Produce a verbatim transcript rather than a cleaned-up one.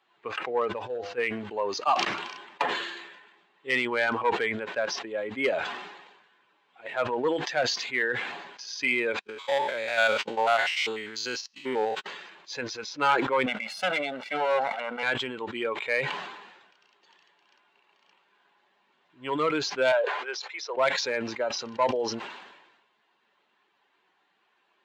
before the whole thing blows up. Anyway, I'm hoping that that's the idea. I have a little test here to see if the bulk I have will actually resist fuel. Since it's not going to be sitting in fuel, I imagine it'll be okay. You'll notice that this piece of Lexan's got some bubbles.